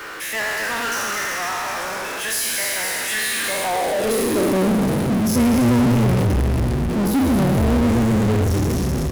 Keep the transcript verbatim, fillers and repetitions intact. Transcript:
Je suis je suis